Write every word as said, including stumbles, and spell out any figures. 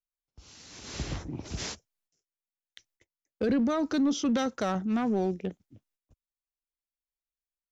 Рыбалка на судака на Волге.